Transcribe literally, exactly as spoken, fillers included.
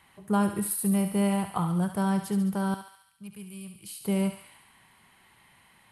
Otlar üstüne de, ahlat ağacında, ne bileyim işte